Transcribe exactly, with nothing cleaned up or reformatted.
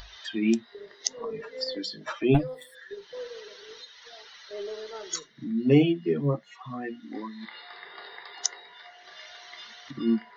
three point zero zero three. Maybe about five one. Mm.